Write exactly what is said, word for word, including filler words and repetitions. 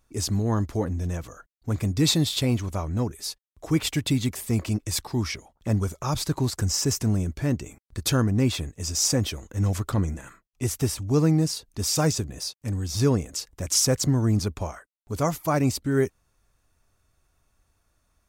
is more important than ever. When conditions change without notice, quick strategic thinking is crucial. And with obstacles consistently impending, determination is essential in overcoming them. It's this willingness, decisiveness, and resilience that sets Marines apart. With our fighting spirit...